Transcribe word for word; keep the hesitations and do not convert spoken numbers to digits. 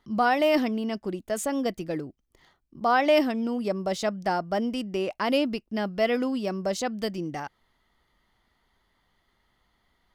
ಬಾಳೆಹಣ್ಣಿನ ಕುರಿತ ಸಂಗತಿಗಳು ಬಾಳೆಹಣ್ಣು ಎಂಬ ಶಬ್ದ ಬಂದಿದ್ದೇ ಅರೇಬಿಕ್‌ನ ಬೆರಳು ಎಂಬ ಶಬ್ದದಿಂದ.